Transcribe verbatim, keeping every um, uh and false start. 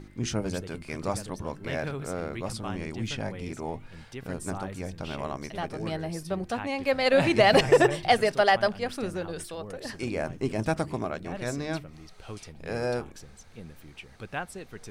műsorvezetőként, gasztroblogger, gasztronómiai újságíró, nem tudom, kihagytam-e valamit. Látod, milyen nehéz bemutatni engem erről röviden, ezért találtam ki a főzőnő szót. Igen, igen, tehát akkor maradjunk ennél.